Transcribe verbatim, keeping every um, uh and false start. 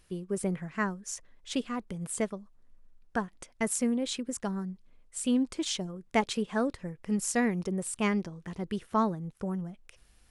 He was in her house, she had been civil, but as soon as she was gone, seemed to show that she held her concerned in the scandal that had befallen Thornwick.